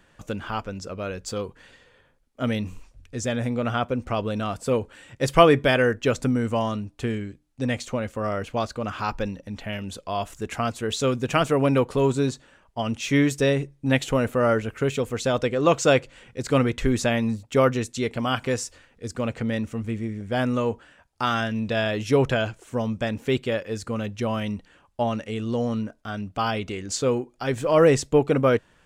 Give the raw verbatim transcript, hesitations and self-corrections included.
nothing happens about it. So, I mean, is anything going to happen? Probably not. So it's probably better just to move on to the next twenty-four hours, what's going to happen in terms of the transfer. So the transfer window closes on Tuesday. The next twenty-four hours are crucial for Celtic. It looks like it's going to be two signings. Georgios Giakoumakis is going to come in from V V V Venlo, and uh, Jota from Benfica is going to join on a loan and buy deal. So I've already spoken about